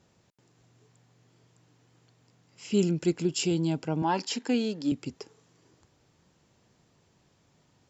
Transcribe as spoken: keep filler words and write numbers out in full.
фильм приключения про мальчика египет